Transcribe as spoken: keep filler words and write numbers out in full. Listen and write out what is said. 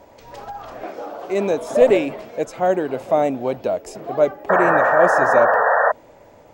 In the city, it's harder to find wood ducks. By putting the houses up,